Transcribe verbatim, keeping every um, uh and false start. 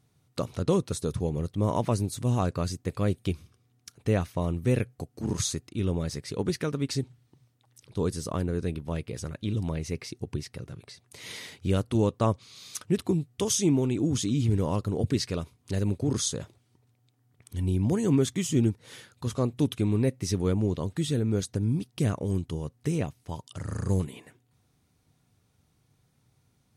tai toivottavasti olet huomannut, että mä avasin nyt vähän aikaa sitten kaikki T F A:n verkkokurssit ilmaiseksi opiskeltaviksi. Tuo itse asiassa aina jotenkin vaikea sana, ilmaiseksi opiskeltaviksi. Ja tuota, nyt kun tosi moni uusi ihminen on alkanut opiskella näitä mun kursseja, niin moni on myös kysynyt, koska on tutkinut mun nettisivuja ja muuta, on kysellyt myös, että mikä on tuo T F A Ronin.